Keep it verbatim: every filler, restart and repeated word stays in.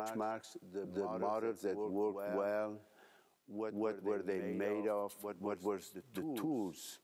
marks, the, the models that worked well, what, what were they made of, what, what were the, the tools